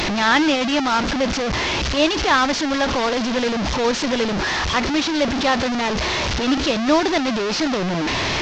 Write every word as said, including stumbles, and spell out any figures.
ഞാൻ നേടിയ മാർക്ക് വെച്ച് എനിക്ക് ആവശ്യമുള്ള കോളേജുകളിലും കോഴ്സുകളിലും അഡ്മിഷൻ ലഭിക്കാത്തതിനാൽ എനിക്ക് എന്നോട് തന്നെ ദേഷ്യം തോന്നുന്നു.